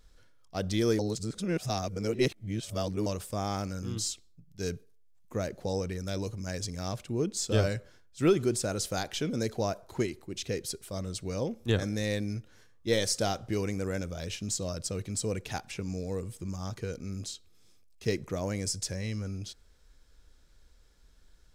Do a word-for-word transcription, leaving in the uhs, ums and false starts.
ideally, all this is hard, but they're used to be able to do a lot of fun and mm. they're great quality and they look amazing afterwards. So yeah. it's really good satisfaction and they're quite quick, which keeps it fun as well. Yeah. And then, yeah, start building the renovation side so we can sort of capture more of the market and keep growing as a team and